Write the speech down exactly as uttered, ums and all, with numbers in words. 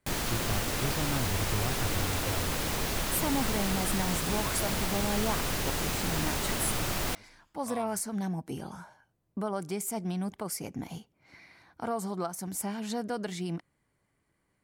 Iba Zuzana nerobola talentom. Samozrejme, z nás dvoch som to bola ja, kto prišiel na čas. Pozrela som na mobil. Bolo desať minút po siedmej. Rozhodla som sa, že dodržím